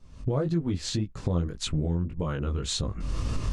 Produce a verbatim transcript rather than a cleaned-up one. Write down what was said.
Why do we see climates warmed by another sun?